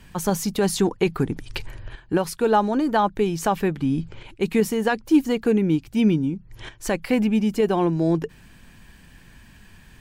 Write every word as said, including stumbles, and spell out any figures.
à sa situation économique. Lorsque la monnaie d'un pays s'affaiblit et que ses actifs économiques diminuent, sa crédibilité dans le monde